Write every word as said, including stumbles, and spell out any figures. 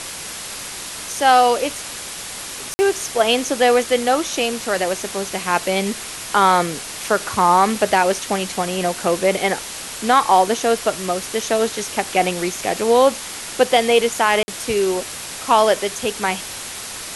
So, it's to explain. So, there was the No Shame tour that was supposed to happen um, for Calm, but that was twenty twenty, you know, COVID. And not all the shows, but most of the shows just kept getting rescheduled. But then they decided to call it the Take My